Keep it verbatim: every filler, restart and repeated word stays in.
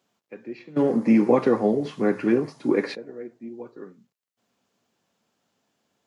Additional dewater holes were drilled to accelerate dewatering.